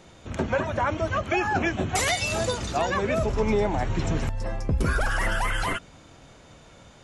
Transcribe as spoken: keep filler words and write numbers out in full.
मेरे को जान दो प्लीज प्लीज। मेरी सुकून नहीं है मार की।